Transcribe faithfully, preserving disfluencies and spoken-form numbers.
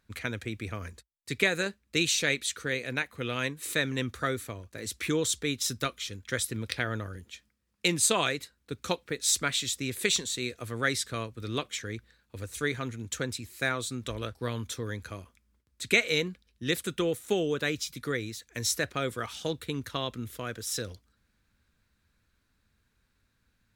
and canopy behind. Together, these shapes create an aquiline, feminine profile that is pure speed seduction dressed in McLaren orange. Inside, the cockpit smashes the efficiency of a race car with the luxury of a three hundred twenty thousand dollars Grand Touring car. To get in, lift the door forward eighty degrees and step over a hulking carbon fibre sill.